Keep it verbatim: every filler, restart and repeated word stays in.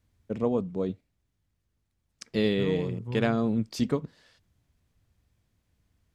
el Robot Boy, Robot eh, que Boy. era un chico